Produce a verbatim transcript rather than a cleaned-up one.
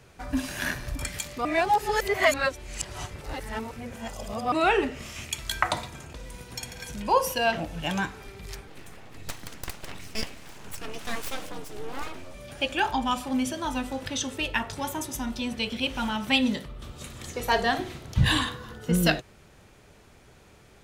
Bon, mais on s'en fout, c'est ça. Ouais, c'est un bon boule. C'est beau ça. Oh, vraiment. Fait que là, on va enfourner ça dans un four préchauffé à trois cent soixante-quinze degrés pendant vingt minutes. Ce que ça donne, c'est mmh. ça.